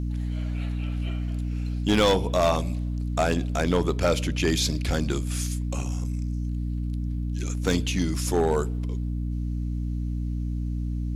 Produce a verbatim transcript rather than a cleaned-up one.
You know, um, I I know that Pastor Jason kind of um, thanked you for